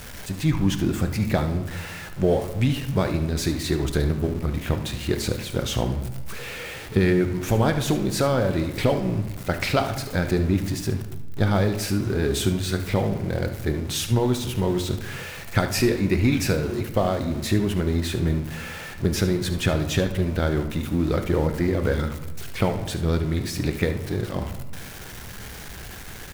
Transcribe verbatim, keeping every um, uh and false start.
Så de huskede fra de gange, hvor vi var inde og se Cirkus Danebo, når de kom til Hirtshals hver sommer. For mig personligt, så er det klovnen, der klart er den vigtigste. Jeg har altid øh, syntes, at klovnen er den smukkeste, smukkeste karakter i det hele taget. Ikke bare i en cirkusmanege, men, men sådan en som Charlie Chaplin, der jo gik ud og gjorde det at være klovn til noget af det mest elegante og